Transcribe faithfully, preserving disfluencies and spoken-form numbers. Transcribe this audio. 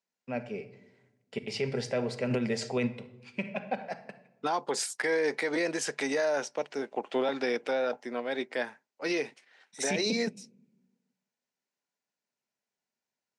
Una que, que siempre está buscando el descuento. No, pues qué, qué bien, dice que ya es parte cultural de toda Latinoamérica. Oye, de ahí Sí.